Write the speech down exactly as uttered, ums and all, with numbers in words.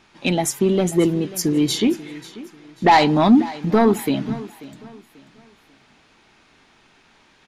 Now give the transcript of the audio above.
en las filas del Mitsubishi Diamond Dolphin.